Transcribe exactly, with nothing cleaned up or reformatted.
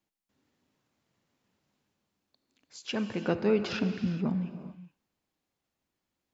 с чем приготовить шампиньоны